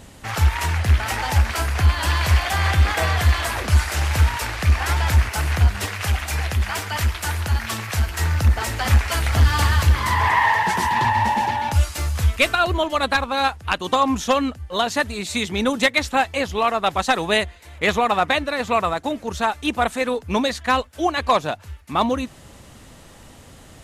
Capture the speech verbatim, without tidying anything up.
Què tal? Molt bona tarda a tothom. Són les set i sis minuts i aquesta és l'hora de passar-ho bé, és l'hora d'aprendre, és l'hora de concursar i per fer-ho només cal una cosa, memoritzar.